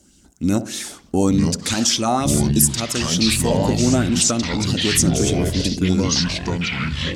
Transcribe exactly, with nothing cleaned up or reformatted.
Ne? Und ja. kein Schlaf und ist tatsächlich schon vor Corona entstanden, hat jetzt natürlich aber mit dem